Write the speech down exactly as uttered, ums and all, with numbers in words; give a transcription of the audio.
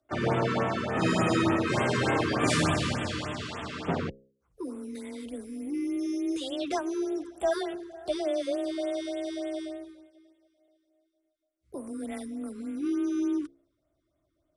ഉറങ്ങും